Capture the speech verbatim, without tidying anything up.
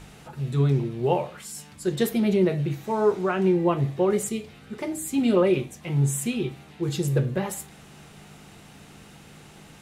doing worse. So just imagine that before running one policy, you can simulate and see which is the best